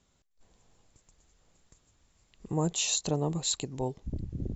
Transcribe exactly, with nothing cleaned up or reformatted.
матч страна баскетбол